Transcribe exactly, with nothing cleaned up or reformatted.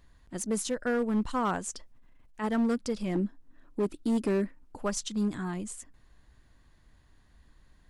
As Mister Irwin paused, Adam looked at him with eager, questioning eyes.